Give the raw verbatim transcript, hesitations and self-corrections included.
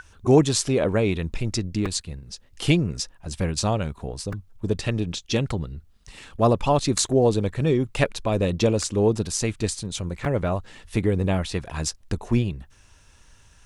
gorgeously arrayed in painted deerskins, kings, as Verrazzano calls them, with attendant gentlemen, while a party of squaws in a canoe, kept by their jealous lords at a safe distance from the caravel, figure in the narrative as the Queen.